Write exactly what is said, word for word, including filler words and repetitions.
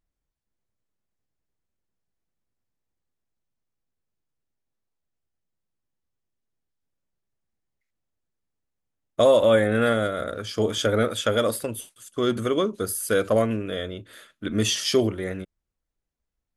اه اه يعني انا شو- شغال شغال اصلا سوفت وير ديفلوبر، بس طبعا يعني مش شغل يعني.